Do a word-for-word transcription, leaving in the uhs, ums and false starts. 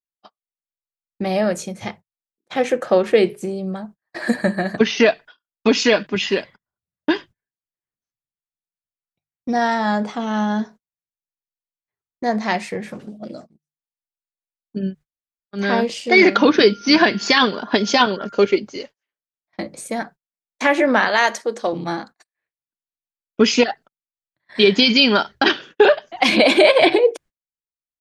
没有青菜，它是口水鸡吗？不是，不是，不是，那它那它是什么呢？嗯，呢，它但是是口水鸡很像了，很像了，口水鸡很像，它是麻辣兔头吗？不是，也接近了，